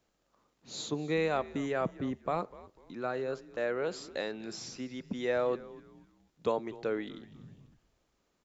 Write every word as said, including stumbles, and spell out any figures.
Sungei Api Api Park, Elias Terrace and C D P L Dormitory